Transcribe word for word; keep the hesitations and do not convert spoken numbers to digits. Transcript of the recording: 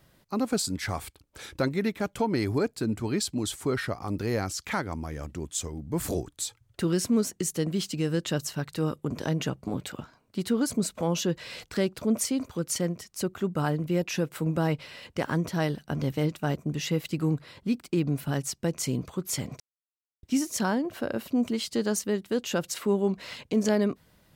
An der Wissenschaft. D'Angelika Thome huet den Tourismusforscher Andreas Kagermeier dazu befragt. Tourismus ist ein wichtiger Wirtschaftsfaktor und ein Jobmotor. Die Tourismusbranche trägt rund zehn Prozent zur globalen Wertschöpfung bei. Der Anteil an der weltweiten Beschäftigung liegt ebenfalls bei zehn Prozent. Diese Zahlen veröffentlichte das Weltwirtschaftsforum in seinem